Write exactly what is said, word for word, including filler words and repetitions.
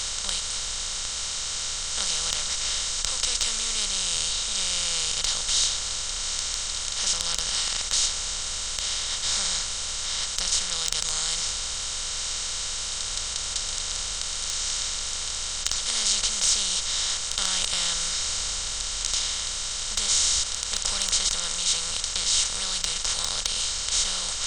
Wait. Okay, whatever. Okay, community. Yay, it helps. Has a lot of the hacks. That's a really good line. And as you can see, I am... This recording system I'm using is really good quality. So...